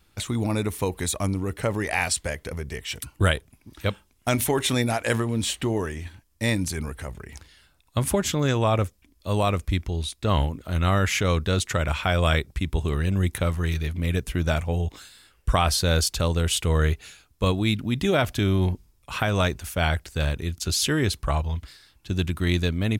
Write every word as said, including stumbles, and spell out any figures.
we wanted to focus on the recovery aspect of addiction. Right. Yep. Unfortunately, not everyone's story ends in recovery. Unfortunately, a lot of a lot of people's don't, and our show does try to highlight people who are in recovery. They've made it through that whole process, tell their story, but we we do have to highlight the fact that it's a serious problem to the degree that many